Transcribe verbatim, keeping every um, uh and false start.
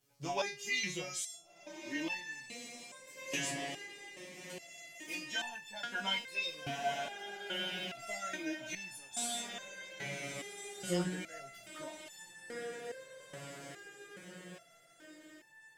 The way Jesus related his name. In John chapter nineteen, we find that Jesus was nailed to the cross.